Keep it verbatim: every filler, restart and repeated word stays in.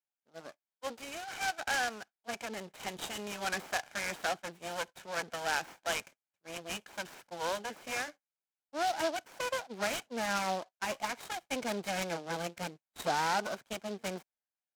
Love it. Well, do you have um like an intention you want to set for yourself as you look toward the last like three weeks of school this year? Well, I would say that right now, I actually think I'm doing a really good job of keeping things